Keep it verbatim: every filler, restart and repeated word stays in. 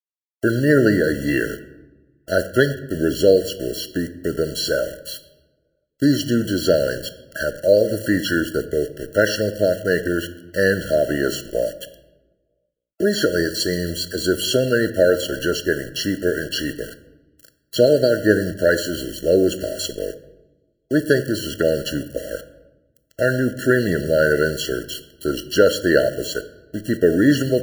For nearly a year, I think the results will speak for themselves. These new designs have all the features that both professional clockmakers and hobbyists want. Recently, it seems as if so many parts are just getting cheaper and cheaper. It's all about getting prices as low as possible. We think this has gone too far. Our new premium line of inserts does just the opposite. We keep a reasonable